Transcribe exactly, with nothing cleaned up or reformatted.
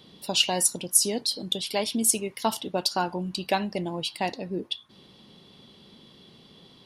Verschleiß reduziert und durch gleichmäßige Kraftübertragung die Ganggenauigkeit erhöht.